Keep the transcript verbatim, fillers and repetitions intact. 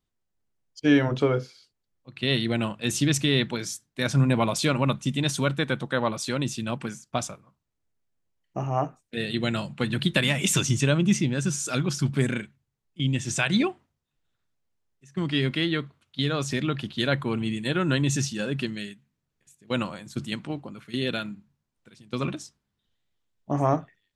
Sí, muchas veces. Ok, y bueno, eh, si ves que pues te hacen una evaluación, bueno, si tienes suerte te toca evaluación y si no, pues pasa, ¿no? Ajá. Eh, y bueno, pues yo quitaría eso, sinceramente, si me haces algo súper innecesario, es como que, ok, yo quiero hacer lo que quiera con mi dinero, no hay necesidad de que me, este, bueno, en su tiempo, cuando fui, eran trescientos dólares. Este, Ajá.